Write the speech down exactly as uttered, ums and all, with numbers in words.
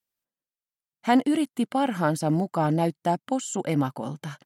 Hän yritti parhaansa mukaan näyttää possuemakolta,